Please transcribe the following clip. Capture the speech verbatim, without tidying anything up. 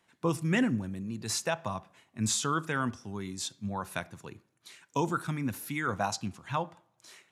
Both men and women need to step up and serve their employees more effectively, overcoming the fear of asking for help,